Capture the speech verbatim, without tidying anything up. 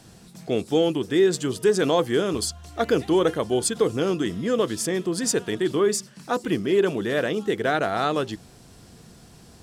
Compondo desde os dezenove anos, a cantora acabou se tornando, em mil novecentos e setenta e dois, a primeira mulher a integrar a ala de